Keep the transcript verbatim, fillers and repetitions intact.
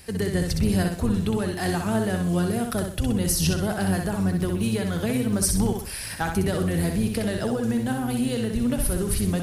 تددت بها كل دول العالم، ولاقت تونس جراءها دعما دوليا غير مسبوق. اعتداء إرهابي كان الأول من نوعه الذي ينفذ في